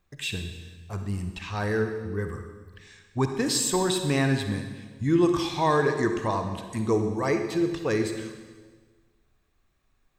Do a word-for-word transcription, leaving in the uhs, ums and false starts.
section of the entire river. With this source management, you look hard at your problems and go right to the place